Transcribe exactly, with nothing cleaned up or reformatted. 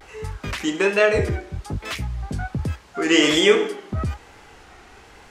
പിന്നെന്താണ്? ഒരു എലിയും